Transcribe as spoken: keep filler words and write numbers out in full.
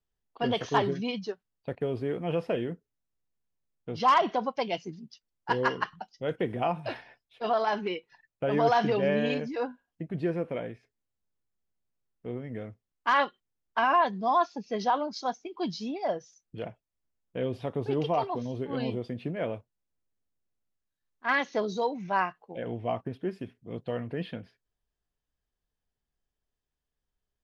Quando Sim, é que sai o usei, vídeo? só que eu usei. Não, já saiu. Eu, Já? Então eu vou pegar esse vídeo. eu, vai pegar? Eu vou lá ver. Eu Saiu, vou lá acho que ver o é vídeo. cinco dias atrás, se eu não me engano. Ah, ah, nossa, você já lançou há cinco dias? Já. Eu, só que eu usei Por o que que eu vácuo, não eu não usei, eu não usei fui? o sentinela. Ah, você usou o vácuo. É o vácuo em específico. O Thor não tem chance.